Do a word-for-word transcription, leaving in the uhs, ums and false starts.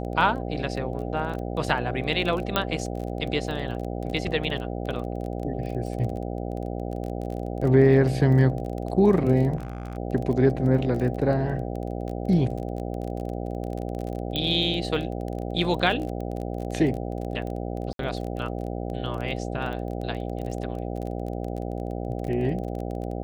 A y la segunda, o sea, la primera y la última es empieza en A, empieza y termina en A, perdón. Sí, sí, sí. A ver, se me ocurre que podría tener la letra I. ¿Y, sol... ¿Y vocal? Sí. Ya, por si acaso. No, no, está la I en este momento. Ok.